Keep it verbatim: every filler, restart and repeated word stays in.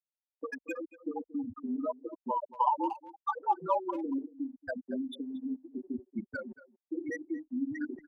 I don't know when the movie has been changed to